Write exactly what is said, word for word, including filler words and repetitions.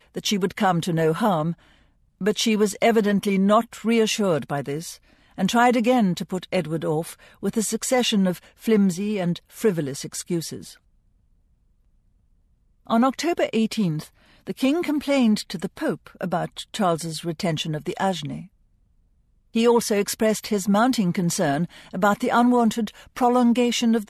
that she would come to no harm, but she was evidently not reassured by this, and tried again to put Edward off with a succession of flimsy and frivolous excuses. On October eighteenth, the king complained to the Pope about Charles's retention of the Agenais. He also expressed his mounting concern about the unwanted prolongation of